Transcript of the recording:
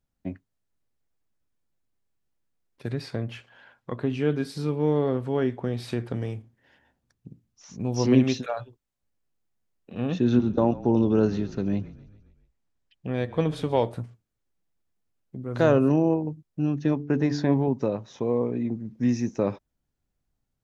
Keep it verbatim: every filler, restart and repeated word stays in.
Sim. Interessante. Qualquer dia desses eu vou, eu vou aí conhecer também. Não vou me Sim, preciso, limitar. Hum? preciso dar um pulo no Brasil também. É, quando você volta no Cara, Brasil? não, não tenho pretensão em voltar, só em visitar.